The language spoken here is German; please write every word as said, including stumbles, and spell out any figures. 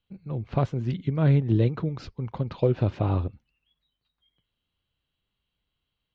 umfassen sie immerhin Lenkungs- und Kontrollverfahren.